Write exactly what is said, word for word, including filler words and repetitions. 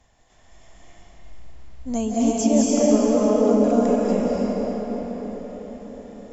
найдите оборот номер пять